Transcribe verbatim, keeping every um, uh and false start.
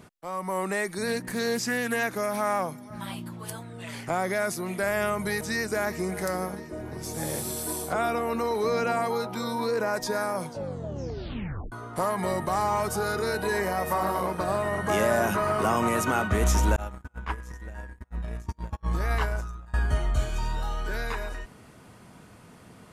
I'm on that good cushion alcohol. Mike Wilmer. I got some damn bitches I can call. I don't know what I would do without y'all. I'm a ball to the day I fall. Ball, ball, yeah, ball. Long as my bitches love me.